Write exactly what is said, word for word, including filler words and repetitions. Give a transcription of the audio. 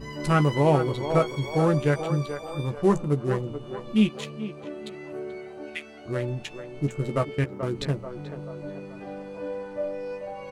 Time of all was cut in four injections of a fourth of a grain each, range, which was about ten by ten.